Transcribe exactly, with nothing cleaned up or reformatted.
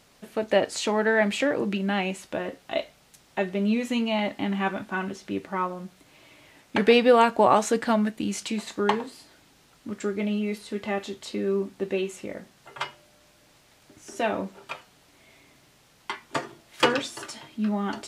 a foot that's shorter. I'm sure it would be nice, but I, I've been using it and haven't found it to be a problem. Your baby lock will also come with these two screws, which we're going to use to attach it to the base here. So, first you want